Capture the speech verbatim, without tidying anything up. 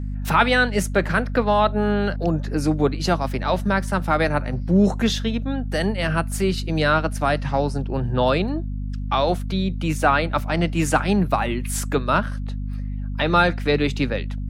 Fabian ist bekannt geworden und so wurde ich auch auf ihn aufmerksam. Fabian hat ein Buch geschrieben, denn er hat sich im Jahre zweitausendneun auf die Design, auf eine Designwalz gemacht. Einmal quer durch die Welt.